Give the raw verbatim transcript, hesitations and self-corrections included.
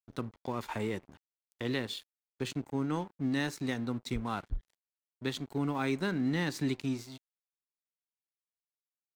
نطبقوها في حياتنا. علاش؟ باش نكونوا الناس اللي عندهم ثمار، باش نكونوا ايضا الناس اللي كي